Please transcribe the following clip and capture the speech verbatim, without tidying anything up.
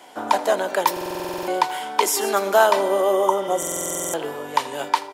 Atana kanine Yesu nangao mazalo ya ya